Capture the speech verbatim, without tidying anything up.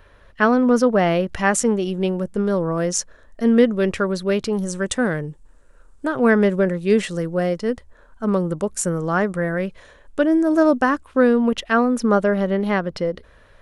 Alan was away, passing the evening with the Milroys, and Midwinter was waiting his return. Not where Midwinter usually waited, among the books in the library, but in the little back room which Alan's mother had inhabited.